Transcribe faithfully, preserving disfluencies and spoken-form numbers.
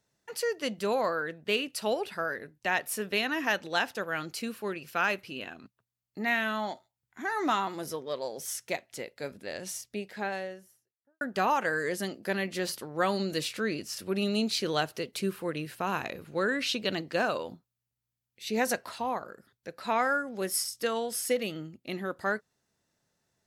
Entered the door, they told her that Savannah had left around two forty-five p.m. Now, her mom was a little skeptic of this because her daughter isn't going to just roam the streets. What do you mean she left at two forty-five? Where is she going to go? She has a car. The car was still sitting in her park.